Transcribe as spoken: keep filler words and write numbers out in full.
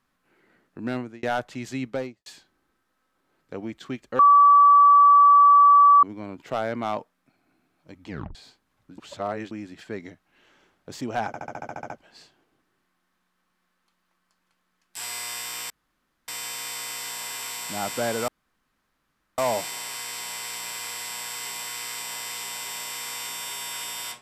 Remember the I T Z bass that we tweaked earlier? We're going to try him out again. Sorry, it's easy figure. Let's see what happens. Not bad at all. Oh.